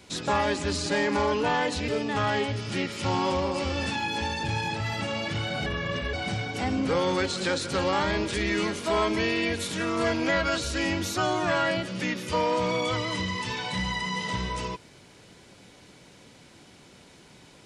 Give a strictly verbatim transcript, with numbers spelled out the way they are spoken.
Despise the same old lies the night before. And though it's just a line to you, for me it's true and never seemed so right before.